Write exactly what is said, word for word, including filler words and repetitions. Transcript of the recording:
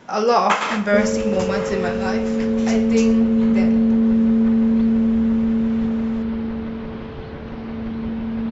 a lot of embarrassing moments in my life. I think that